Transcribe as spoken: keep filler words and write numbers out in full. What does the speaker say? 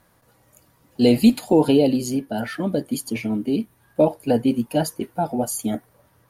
Les vitraux réalisés par Jean-Baptiste Jandet portent la dédicace des paroissiens.